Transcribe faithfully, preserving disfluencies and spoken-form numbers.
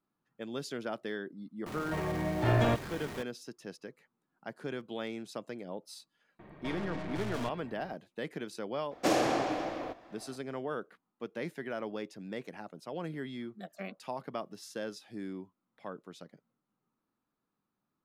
And listeners out there, you heard that could have been a statistic. I could have blamed something else. Even your even your mom and dad, they could have said, well, this isn't going to work. But they figured out a way to make it happen. So I want to hear you That's right. talk about the says who part for a second.